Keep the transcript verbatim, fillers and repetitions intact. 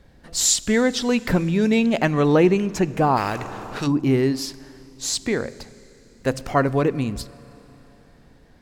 spiritually communing and relating to God, who is spirit. That's part of what it means.